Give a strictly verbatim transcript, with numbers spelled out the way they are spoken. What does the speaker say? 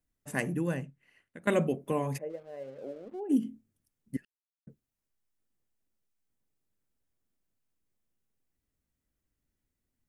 ใส่ด้วยแล้วก็ระบบกรองใช้ยังไงโอ้ย